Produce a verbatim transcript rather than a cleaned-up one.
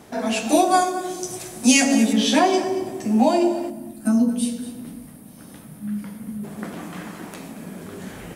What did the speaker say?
Машкова, не уезжай, ты мой голубчик.